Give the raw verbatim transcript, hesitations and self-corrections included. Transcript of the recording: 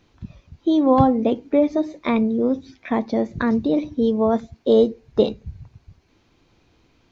He wore leg braces and used crutches until he was age ten.